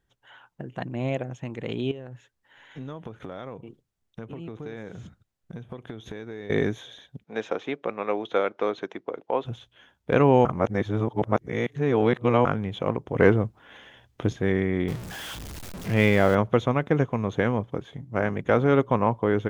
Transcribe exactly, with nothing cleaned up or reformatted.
altaneras, engreídas. No, pues claro. Y, Es y porque pues usted, es porque usted es, es así, pues no le gusta ver todo ese tipo de cosas. Pero más de eso, más de ese, o es con la ni solo por eso. Pues eh, eh, habemos personas que les conocemos, pues sí. Vaya, en mi caso yo le conozco, yo sé